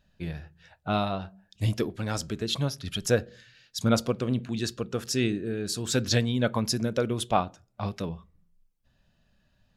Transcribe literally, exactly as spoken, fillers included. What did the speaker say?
Je. A není to úplná zbytečnost, když přece jsme na sportovní půdě, sportovci jsou sedření, na konci dne tak jdou spát a hotovo.